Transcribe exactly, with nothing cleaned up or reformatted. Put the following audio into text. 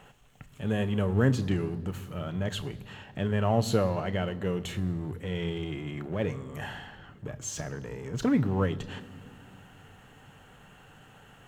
And then, you know, rent's due the uh, next week. And then also I got to go to a wedding that Saturday. It's going to be great.